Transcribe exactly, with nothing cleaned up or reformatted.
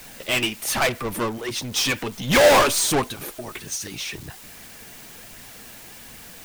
any type of relationship with your sort of organization.